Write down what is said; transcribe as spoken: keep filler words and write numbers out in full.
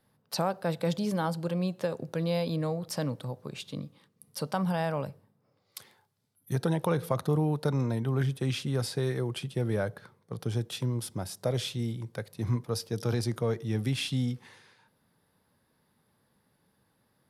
Třeba každý z nás bude mít úplně jinou cenu toho pojištění. Co tam hraje roli? Je to několik faktorů. Ten nejdůležitější asi je určitě věk, protože čím jsme starší, tak tím prostě to riziko je vyšší.